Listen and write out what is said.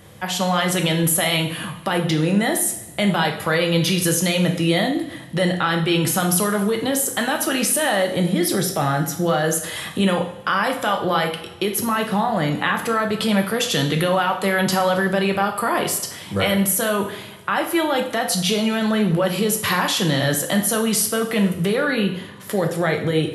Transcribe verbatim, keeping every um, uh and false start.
rationalizing and saying, by doing this and by praying in Jesus' name at the end, then I'm being some sort of witness. And that's what he said in his response was, you know, I felt like it's my calling after I became a Christian to go out there and tell everybody about Christ. Right. And so I feel like that's genuinely what his passion is. And so he's spoken very forthrightly